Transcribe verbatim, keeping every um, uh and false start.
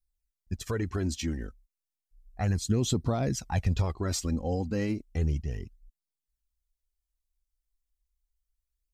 It's Freddie Prinze Junior And it's no surprise I can talk wrestling all day, any day.